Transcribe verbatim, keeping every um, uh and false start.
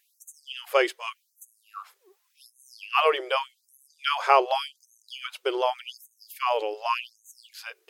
you know, Facebook. I don't even know know how long it's been long enough. I followed a lot of things that